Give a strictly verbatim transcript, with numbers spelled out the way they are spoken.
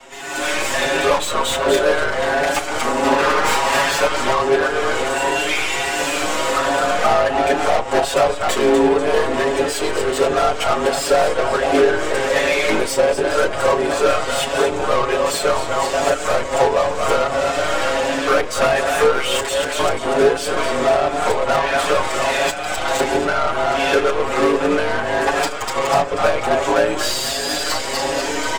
You can pop this out too, and you can see there's a notch on this side over here. And this side is red Cody's uh, spring loaded, so if I pull out the right side first, like this, and uh, pull it out, so we can uh, get a little groove in there, pop it back in place.